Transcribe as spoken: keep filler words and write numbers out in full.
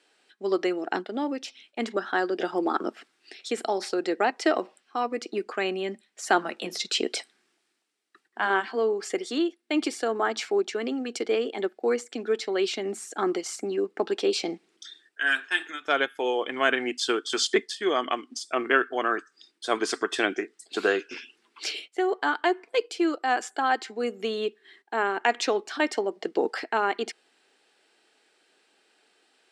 Volodymyr Antonovich, and Mikhailo Dragomanov. He's also director of Harvard Ukrainian Summer Institute. Uh, hello, Sergey. Thank you so much for joining me today, and of course, congratulations on this new publication. Uh, thank you, Natalia, for inviting me to, to speak to you. I'm, I'm I'm very honored to have this opportunity today. So uh, I'd like to uh, start with the uh, actual title of the book. Uh, it